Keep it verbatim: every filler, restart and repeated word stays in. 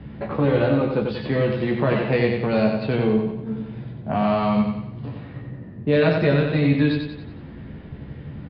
Clear, that looks obscured, so you probably paid for that too. Um, yeah, that's the other thing. You just